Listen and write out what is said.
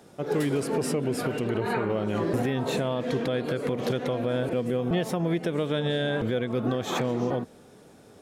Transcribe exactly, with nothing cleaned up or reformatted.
A tu i do sposobu sfotografowania. Zdjęcia tutaj te portretowe robią niesamowite wrażenie wiarygodnością.